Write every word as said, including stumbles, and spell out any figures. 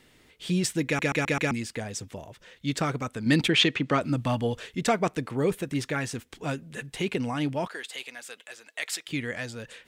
He's the guy, guy, guy, guy these guys evolve. You talk about the mentorship he brought in the bubble. You talk about the growth that these guys have uh, taken. Lonnie Walker has taken as a as an executor, as a